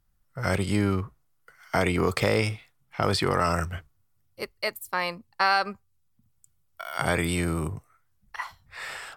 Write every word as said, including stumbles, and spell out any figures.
Are you, are you okay? How's your arm? It, it's fine. Um. Are you...